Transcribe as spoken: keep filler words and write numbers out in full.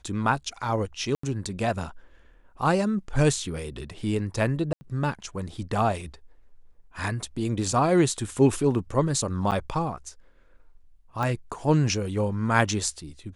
to match our children together. I am persuaded he intended that match when he died, and being desirous to fulfill the promise on my part, I conjure your majesty to